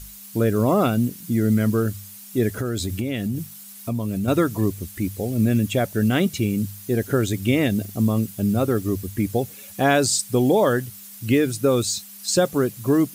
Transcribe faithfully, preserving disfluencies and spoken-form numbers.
Later on, you remember, it occurs again among another group of people. And then in chapter nineteen, it occurs again among another group of people as the Lord gives those separate group